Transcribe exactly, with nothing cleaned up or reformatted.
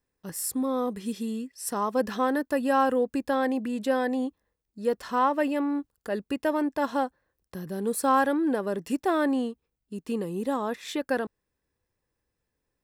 अस्माभिः सावधानतया रोपितानि बीजानि यथा वयं कल्पितवन्तः तदनुसारं न वर्धितानि इति नैराश्यकरम्।